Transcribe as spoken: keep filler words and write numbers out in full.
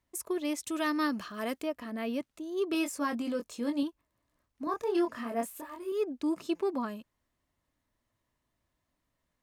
यसको रेस्टुराँमा भारतीय खाना यति बेस्वादिलो थियो नि, म त यो खाएर साह्रै दुखी पो भएँ।